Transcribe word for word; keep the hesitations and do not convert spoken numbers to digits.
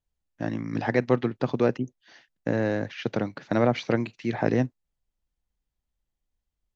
يعني من الحاجات برضو اللي بتاخد وقتي آه، الشطرنج. فأنا بلعب شطرنج كتير حاليا.